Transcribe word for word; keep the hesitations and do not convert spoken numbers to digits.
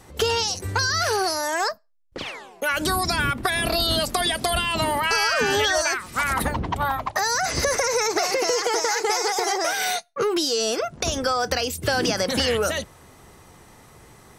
¿Qué? ¡Ah! ¡Ayuda, Perry! ¡Estoy atorado! ¡Ah! ¡Ayuda! ¡Ah! Bien, tengo otra historia de Pirro.